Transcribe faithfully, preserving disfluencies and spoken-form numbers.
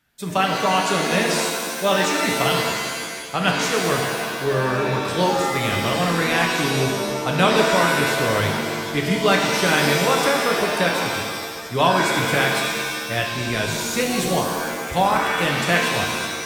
Some final thoughts on this? Well, they should be fun. I'm not sure we're, we're, we're close to the end, but I want to react to another part of the story. If you'd like to chime in, we'll have time for a quick text with you. You always can text at the uh, Cities One talk and text line.